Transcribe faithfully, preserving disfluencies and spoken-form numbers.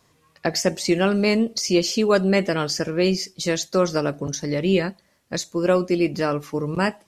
Excepcionalment, si així ho admeten els serveis gestors de la conselleria, es podrà utilitzar el format